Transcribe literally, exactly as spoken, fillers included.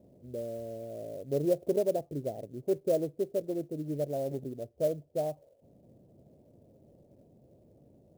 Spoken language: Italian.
beh, non riesco proprio ad applicarli. Forse è lo stesso argomento di cui parlavamo prima, senza